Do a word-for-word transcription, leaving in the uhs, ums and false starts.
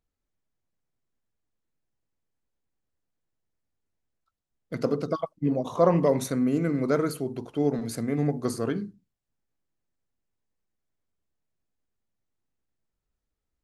انت انت تعرف ان مؤخرا بقوا مسميين المدرس والدكتور مسمينهم الجزارين.